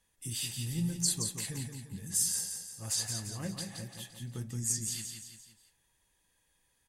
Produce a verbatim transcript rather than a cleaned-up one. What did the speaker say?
Ich nehme zur Kenntnis, was Herr Whitehead über die sich